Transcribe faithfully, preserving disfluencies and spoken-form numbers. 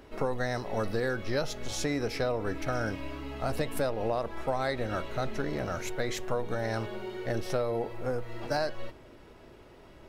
program are there just to see the shuttle return, I think felt a lot of pride in our country and our space program. And so uh, that